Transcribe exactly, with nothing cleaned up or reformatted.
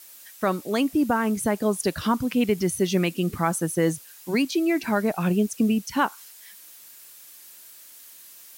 From lengthy buying cycles to complicated decision-making processes, reaching your target audience can be tough.